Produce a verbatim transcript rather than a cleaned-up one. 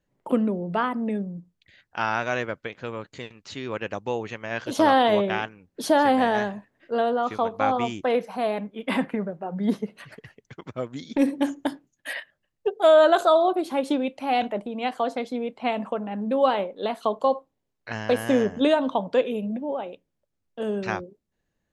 คุณหนูบ้านหนึ่งอ่าก็เลยแบบเป็นคือแบบขึ้นชื่อว่าเดอะดับเบิลใช่ไหมก็คือสใช่ลับตัวกันใช่ใช่ไหมค่ะแล้วแล้วฟีลเขาก็เหมือนบาร์บี้ ไปแทนอีกอันคือแบบบาร์บี้ บาร์บี้ เออแล้วเขาก็ไปใช้ชีวิตแทนแต่ทีเนี้ยเขาใช้ชีวิตแทนคนนั้นด้วยและเขาก็อ่ไปสืบาเรื่องของตัวเองด้วยเออครับ